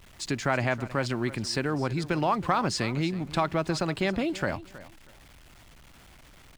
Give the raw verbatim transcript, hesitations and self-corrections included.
to try to have the president reconsider what he's been long promising. He talked about this on the campaign trail.